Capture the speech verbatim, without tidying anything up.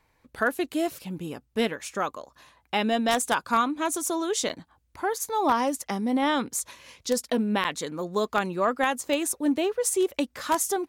Perfect gift can be a bitter struggle. M M S dot com has a solution. Personalized M and M's. Just imagine the look on your grad's face when they receive a custom